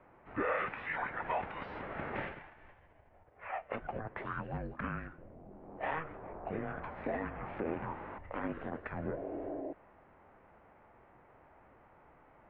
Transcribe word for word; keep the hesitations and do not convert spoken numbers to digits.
bad feeling about this. I'm gonna play a little game. I'm going to find your father, and I'm gonna kill him.